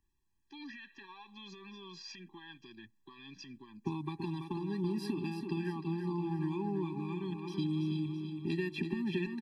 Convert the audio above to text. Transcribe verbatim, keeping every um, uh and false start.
Um G T A dos anos cinquenta ali, quarenta, cinquenta. Pô, bacana, falando nisso, eu tô jogando um jogo agora que ele é tipo um G T